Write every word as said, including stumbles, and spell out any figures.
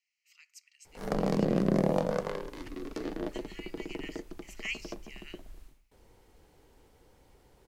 fragt's mir das nicht. Dann habe ich mir gedacht, es reicht ja.